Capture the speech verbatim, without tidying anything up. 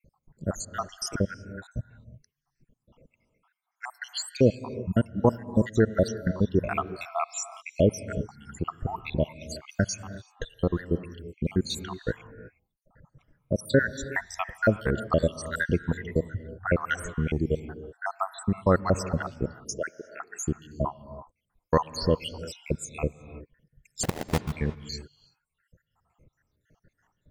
That's not good. Still, not one of your best media outlets. Also, the podcast has not totally new story. A search and others that are indicated by Western media and more Western outlets like the C P O, World Socialist, and so on.